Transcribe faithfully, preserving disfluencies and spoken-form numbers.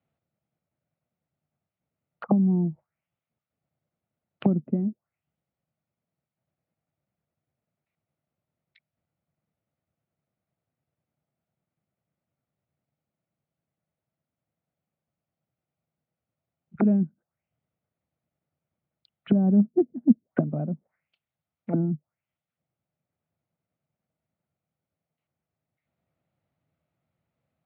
¿Cómo? ¿Por qué? Pero claro, tan raro. Ah,